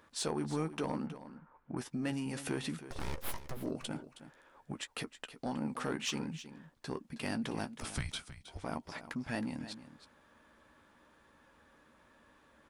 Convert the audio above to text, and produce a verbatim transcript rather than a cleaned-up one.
So we worked on with many a furtive breath of water, which kept on encroaching till it began to lap the feet of our black companions.